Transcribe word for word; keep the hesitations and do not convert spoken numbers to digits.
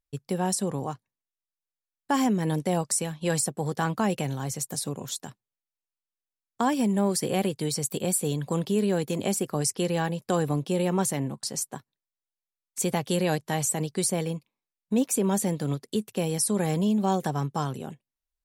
liittyvää surua. Vähemmän on teoksia, joissa puhutaan kaikenlaisesta surusta. Aihe nousi erityisesti esiin, kun kirjoitin esikoiskirjaani Toivon kirja masennuksesta. Sitä kirjoittaessani kyselin, miksi masentunut itkee ja suree niin valtavan paljon.